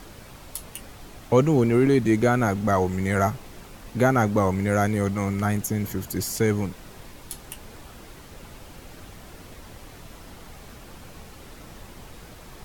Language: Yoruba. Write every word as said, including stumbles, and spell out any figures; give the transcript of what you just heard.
Ọdún wo ni orílẹ̀-èdè Ghana gba òmìnira? Ghana gba òmìnira ní ọdún nineteen fifty-seven.